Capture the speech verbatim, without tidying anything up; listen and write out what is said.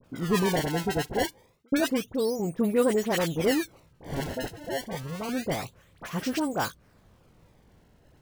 이름을 말하면 되겠고, 우리가 보통 존경하는 사람들은 많은데요. 자수성가.